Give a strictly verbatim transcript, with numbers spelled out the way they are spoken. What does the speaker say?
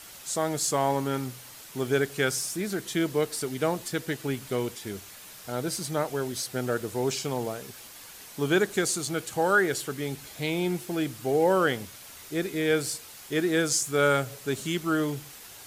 Song of Solomon, Leviticus. These are two books that we don't typically go to. Uh, this is not where we spend our devotional life. Leviticus is notorious for being painfully boring. It is, it is the, the Hebrew